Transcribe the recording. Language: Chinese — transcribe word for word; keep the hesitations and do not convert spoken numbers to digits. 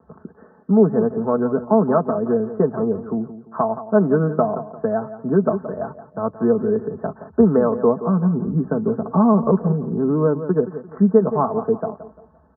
目前的情况就是，哦，你要找一个人现场演出，好，那你就是找谁啊？你就是找谁啊？然后只有这个选项，并没有说，哦，那你的预算多少？哦 ，OK， 你如果这个区间的话，我可以找